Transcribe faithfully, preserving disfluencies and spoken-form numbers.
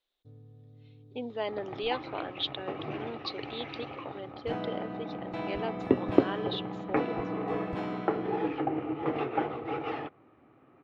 In seinen Lehrveranstaltungen zur Ethik orientierte er sich an Gellerts moralischen Vorlesungen.